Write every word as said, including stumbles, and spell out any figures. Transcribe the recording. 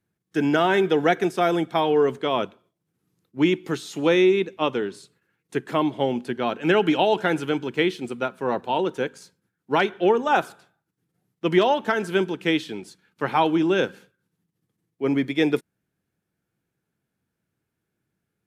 denying the reconciling power of God, we persuade others to come home to God. And there will be all kinds of implications of that for our politics, right or left. There'll be all kinds of implications for how we live when we begin to